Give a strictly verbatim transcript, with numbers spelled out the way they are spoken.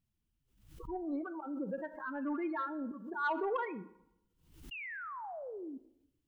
พรุ่งนี้มันวันหยุดราชการนะดูได้ยังหยุดยาวด้วย